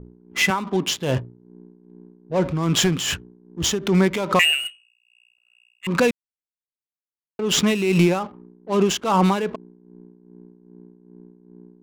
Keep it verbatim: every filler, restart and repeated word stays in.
श्याम पूछता है, what nonsense, उससे तुम्हें क्या कहा? अंकल उसने ले लिया और उसका हमारे